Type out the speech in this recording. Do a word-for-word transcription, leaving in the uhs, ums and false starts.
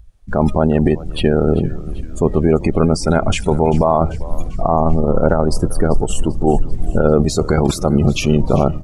kampaně, byť jsou to výroky pronesené až po volbách a realistického postupu vysokého ústavního činitele.